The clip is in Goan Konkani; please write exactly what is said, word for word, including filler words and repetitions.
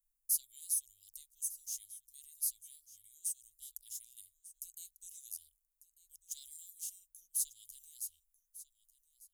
सगळ्या सुरवाते पसून शेवट मेरेन सगळें ऑडियो स्वरुपांत आशिल्लें ती एक बरी गजाल. उच्चारणा विशीं खूब समाधानी आसां.